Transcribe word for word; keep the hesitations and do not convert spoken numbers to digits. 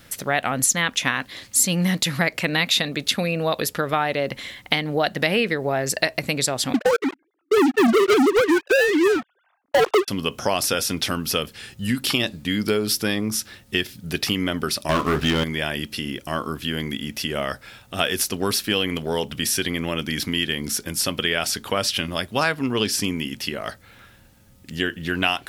threat on Snapchat, seeing that direct connection between what was provided and what the behavior was, I think is also some of the process in terms of you can't do those things if the team members aren't reviewing the I E P, aren't reviewing the E T R. Uh, it's the worst feeling in the world to be sitting in one of these meetings and somebody asks a question like, well, I haven't really seen the E T R. You're you're not